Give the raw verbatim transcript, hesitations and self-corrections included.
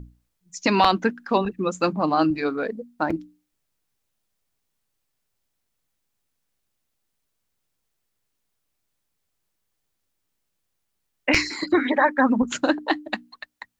İşte mantık konuşmasın falan diyor böyle sanki. Bir dakika nasıl?